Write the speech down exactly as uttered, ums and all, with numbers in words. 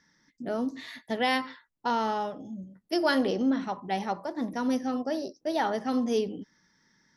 Đúng. Thật ra ờ, cái quan điểm mà học đại học có thành công hay không, có có giàu hay không thì